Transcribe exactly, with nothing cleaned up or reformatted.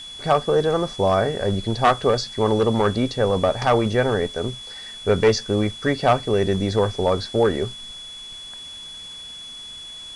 calculated on the fly. Uh, you can talk to us if you want a little more detail about how we generate them, but basically we've pre-calculated these orthologs for you.